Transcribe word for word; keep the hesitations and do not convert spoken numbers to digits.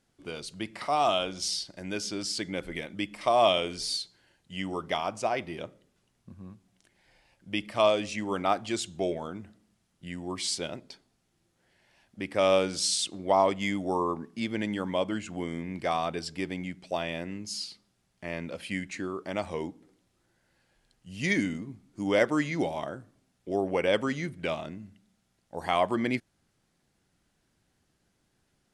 this because, and this is significant, because you were God's idea, mm-hmm. because you were not just born, you were sent, because while you were even in your mother's womb, God is giving you plans and a future and a hope. You, whoever you are, or whatever you've done, or however many